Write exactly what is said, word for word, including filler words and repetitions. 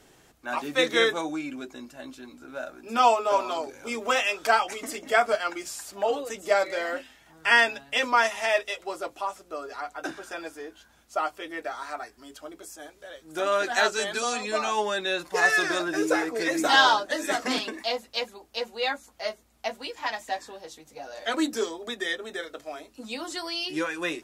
Now, did figured, you give her weed with intentions of having? No, no, oh, no. Okay. We went and got weed together, and we smoked oh, together. Oh, and gosh. In my head, it was a possibility. I, I did percentage, so I figured that I had like maybe twenty percent. Doug, as a dude, you know when there's possibility. Yeah, exactly. It no, this is the thing. If if if we're if if we've had a sexual history together, and we do, we did, we did at the point. Usually, Yo, wait.